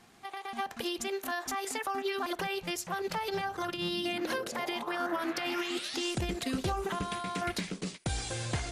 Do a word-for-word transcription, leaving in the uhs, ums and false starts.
Happy sympathizer, for you I'll play this one-time melody in hopes that it will one day reach deep into your heart.